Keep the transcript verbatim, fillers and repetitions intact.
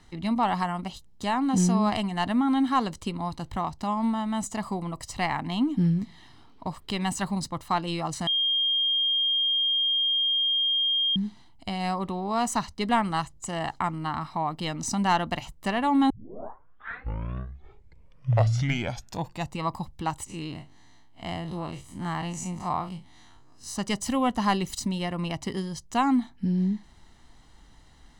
studion bara här om veckan mm. så ägnade man en halvtimme åt att prata om menstruation och träning. Mm. Och menstruationsbortfall är ju alltså mm. eh, och då satt ju bland annat Anna Hagen där och berättade om en atlet och att det var kopplat till eh, näringsintag. Så att jag tror att det här lyfts mer och mer till ytan. Mm.